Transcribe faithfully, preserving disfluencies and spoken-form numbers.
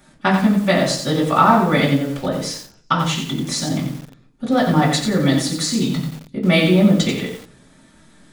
I confess that if I were in your place, I should do the same. But let my experiment succeed. It may be imitated.